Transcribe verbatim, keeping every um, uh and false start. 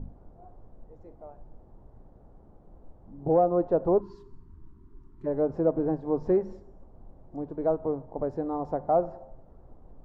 Boa noite a todos. Quero agradecer a presença de vocês. Muito obrigado por comparecer na nossa casa.